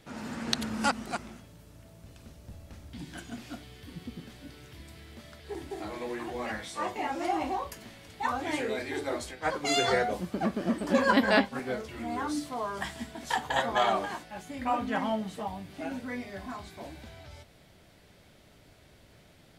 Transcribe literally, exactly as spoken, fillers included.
I don't know where you want her, so. I found that. Help, help me. Here's downstairs. I have to move the handle. Bring that through this. For, it's quite loud. Called your home phone. Please bring it your house phone.